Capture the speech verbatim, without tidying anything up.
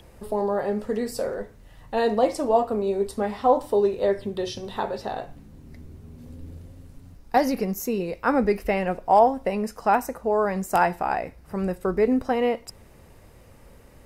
performer and producer, and I'd like to welcome you to my healthfully air-conditioned habitat. As you can see, I'm a big fan of all things classic horror and sci-fi, from the Forbidden Planet